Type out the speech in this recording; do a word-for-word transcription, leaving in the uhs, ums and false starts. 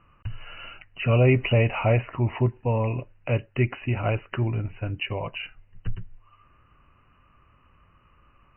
Jolley played high school football at Dixie High School in Saint George.